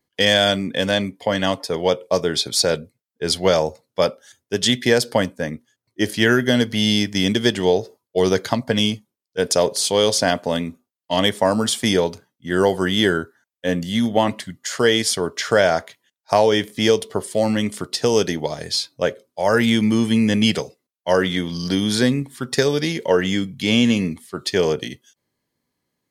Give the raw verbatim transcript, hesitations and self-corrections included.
and and then point out to what others have said as well. But the G P S point thing, if you're going to be the individual or the company that's out soil sampling on a farmer's field year over year, and you want to trace or track how a field's performing fertility-wise, like, are you moving the needle? Are you losing fertility? Are you gaining fertility?